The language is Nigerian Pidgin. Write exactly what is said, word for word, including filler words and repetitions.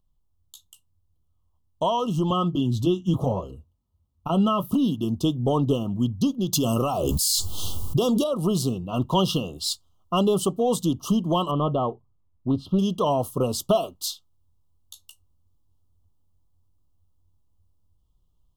All human beings dey equal, and na free dem take born dem with dignity and rights. Dem get reason and conscience, and dem suppose dey treat one another with spirit of respect.